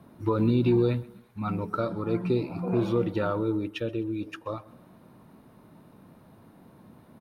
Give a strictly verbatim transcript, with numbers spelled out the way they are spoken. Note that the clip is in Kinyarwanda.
Bonili we, manuka ureke ikuzo ryawe wicare wicwa